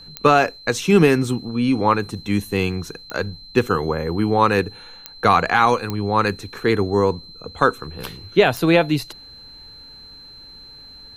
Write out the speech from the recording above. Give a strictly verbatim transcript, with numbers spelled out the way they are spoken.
But as humans, we wanted to do things a different way. We wanted God out, and we wanted to create a world apart from him. Yeah, so we have these... T-